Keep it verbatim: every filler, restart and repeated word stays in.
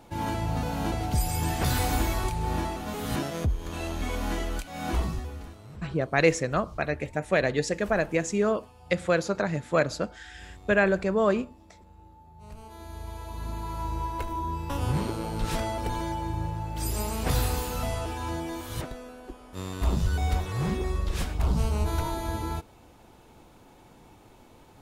Y aparece, ¿no? Para el que está afuera. Yo sé que para ti ha sido esfuerzo tras esfuerzo, pero a lo que voy...